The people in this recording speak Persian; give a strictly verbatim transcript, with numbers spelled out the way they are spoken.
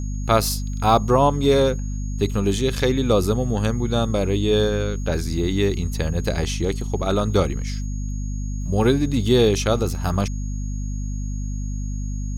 پس ابرام یه تکنولوژی خیلی لازم و مهم بودن برای قضیه اینترنت اشیا که خب الان داریمش. مورد دیگه شاید از همش